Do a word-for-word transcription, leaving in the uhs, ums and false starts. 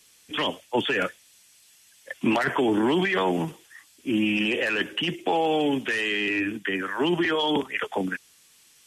Trump. O sea, Marco Rubio y el equipo de, de Rubio y los congresistas